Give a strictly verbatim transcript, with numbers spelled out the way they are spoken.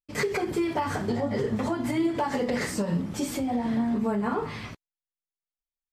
tricoté par, brodé par les personnes, tissé à la main. Voilà.